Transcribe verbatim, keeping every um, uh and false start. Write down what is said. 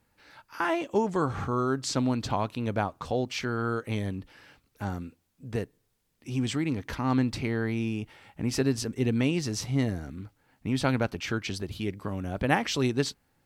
I overheard someone talking about culture and um, that he was reading a commentary, and he said it's, it amazes him. And he was talking about the churches that he had grown up. And actually, this